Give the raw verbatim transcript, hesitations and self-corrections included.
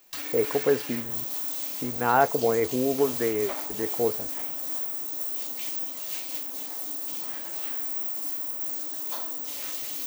seco, pues sin, sin nada como de jugos, de, de cosas.